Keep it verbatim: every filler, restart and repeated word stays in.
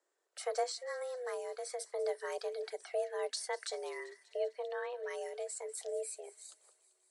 Traditionally, Meiotis has been divided into three large subgenera: Euchenoi, Meiotis, and Silesius.